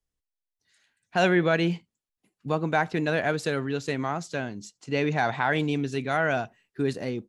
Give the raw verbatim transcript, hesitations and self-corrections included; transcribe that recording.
Hello, everybody. Welcome back to another episode of Real Estate Milestones. Today we have Harry Nima Zagara, who is a